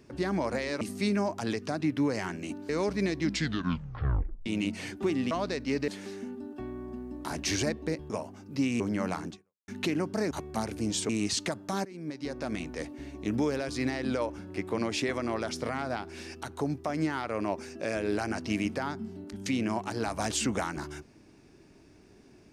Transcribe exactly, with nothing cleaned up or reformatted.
Sappiamo re fino all'età di due anni e ordine di uccidere quelli Erode diede a Giuseppe Go di Ognolangelo, che lo pregò apparve in sogno di scappare immediatamente. Il bue e l'asinello, che conoscevano la strada, accompagnarono eh, la natività fino alla Valsugana.